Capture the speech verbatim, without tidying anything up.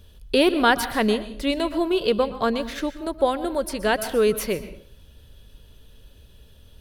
এর মাঝখানে তৃণভূমি এবং অনেক শুকনো পর্ণমোচী গাছ রয়েছে।